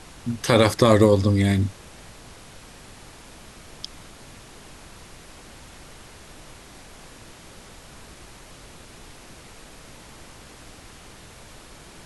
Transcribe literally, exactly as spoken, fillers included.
taraftarı oldum yani.